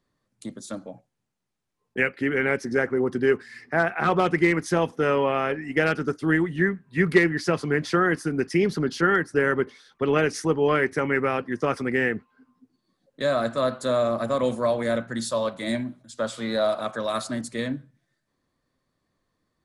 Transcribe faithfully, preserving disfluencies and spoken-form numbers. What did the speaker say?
keep it simple. Yep, keep it, and that's exactly what to do. How about the game itself, though? Uh, you got out to the three. You you gave yourself some insurance and the team some insurance there, but but let it slip away. Tell me about your thoughts on the game. Yeah, I thought uh, I thought overall we had a pretty solid game, especially uh, after last night's game.